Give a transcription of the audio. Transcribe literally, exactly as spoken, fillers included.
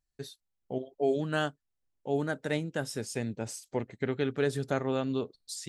o, o una, o una treinta sesenta, porque creo que el precio está rodando